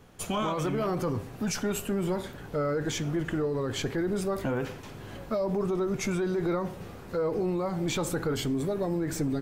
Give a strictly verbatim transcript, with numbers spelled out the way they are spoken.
Malzemeyi anlatalım. üç kilo sütümüz var. Ee, yaklaşık bir kilo olarak şekerimiz var. Evet. Ee, burada da üç yüz elli gram e, unla nişasta karışımımız var. Ben bunu ikisinden